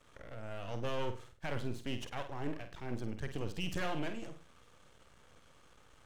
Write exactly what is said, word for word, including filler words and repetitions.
Uh, although Patterson's speech outlined at times in meticulous detail many of